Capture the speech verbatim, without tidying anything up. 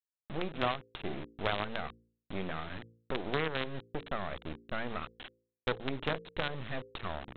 we'd like to well enough, you know, but we're in society so much that we just don't have time